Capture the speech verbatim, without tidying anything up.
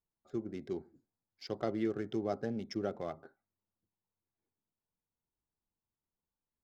Zuk ditu, soka bihurritu baten itxurakoak.